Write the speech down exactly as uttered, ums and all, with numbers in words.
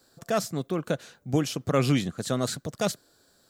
Подкаст, но только больше про жизнь. Хотя у нас и подкаст